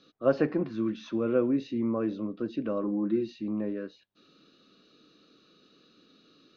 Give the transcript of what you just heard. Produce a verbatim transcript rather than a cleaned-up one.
ɣas akken tezweǧ s warraw-is, yemma izmeḍ-itt-id ɣer wul-is, yenna-as.